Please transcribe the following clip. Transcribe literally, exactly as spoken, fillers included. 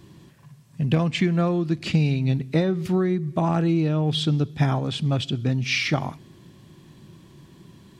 And don't you know the king and everybody else in the palace must have been shocked